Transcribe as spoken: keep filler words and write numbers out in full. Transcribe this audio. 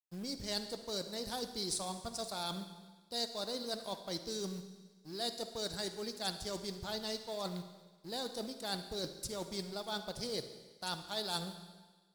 มีแผนจะเปิดในท้ายปีสองพันยี่สิบสามแต่ก็ได้เลื่อนออกไปตื่มและจะเปิดให้บริการเที่ยวบินภายในก่อนแล้วจะมีการเปิดเที่ยวบินระหว่างประเทศตามภายหลัง